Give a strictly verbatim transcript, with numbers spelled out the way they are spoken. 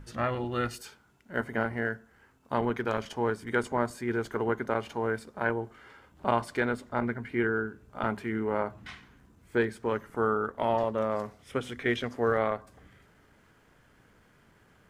So I will list everything on here on Wicked Dodge Toys. If you guys want to see this, go to Wicked Dodge Toys. I will uh, scan this on the computer onto uh, Facebook for all the specification for uh,